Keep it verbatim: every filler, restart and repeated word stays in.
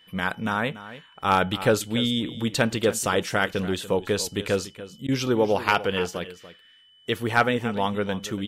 Matt and I, uh, because we, we tend to get sidetracked and lose focus, because usually what will happen is like, if we have anything longer than two